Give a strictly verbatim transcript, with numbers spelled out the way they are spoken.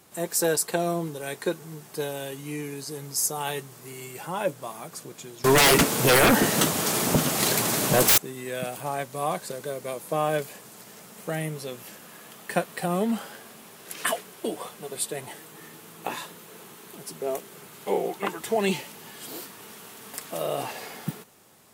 excess comb that I couldn't uh, use inside the hive box, which is right there. That's the uh, hive box. I've got about five frames of cut comb. Ow! Oh, another sting. Ah, that's about, oh, number twenty. Uh,